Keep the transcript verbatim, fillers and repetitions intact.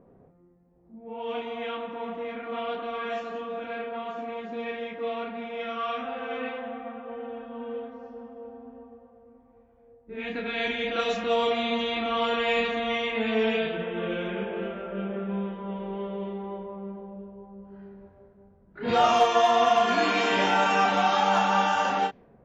Quoniam confirmata est super nos misericordia eus, et veritas Domini male